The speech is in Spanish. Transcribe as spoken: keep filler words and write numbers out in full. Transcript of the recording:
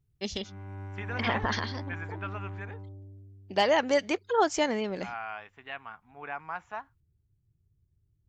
¿Sí te lo sabes? ¿Necesitas las opciones? Dale, dame- dime las opciones, dímela. Ah, se llama Muramasa,